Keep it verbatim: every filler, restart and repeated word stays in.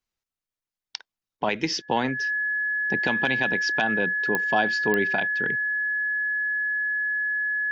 By this point, the company had expanded to a five-story factory.